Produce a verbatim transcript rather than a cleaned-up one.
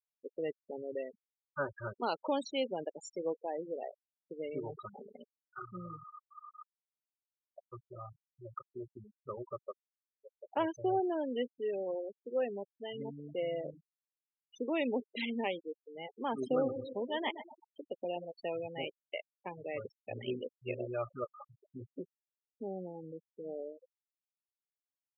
滑ったので、はいはい。まあ今シーズンだからよん、ごかいぐらい滑りましたね。うん。私は、なんかすごくが多かった。あ、そうなんですよ。すごいもったいなくて、すごいもったいないですね。まあ、しょう、しょうがない。ちょっとこれはもうしょうがないって考えるしかないんですけど。そうなんですよ。